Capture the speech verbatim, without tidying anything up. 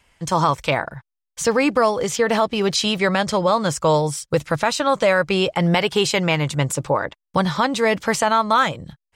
mental health care. Cerebral is here to help you achieve your mental wellness goals with professional therapy and medication management support. one hundred percent online.